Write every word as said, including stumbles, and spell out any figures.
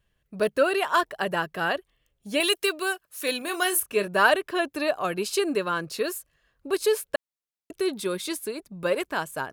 بطور اکھ اداکار، ییٚلہ تہ بہٕ فلمہ منٛز کردارٕ خٲطرٕ آڈیشن دوان چھس، بہٕ چھس تحمُل تہٕ جوشہٕ سۭتۍ بٔرتھ آسان۔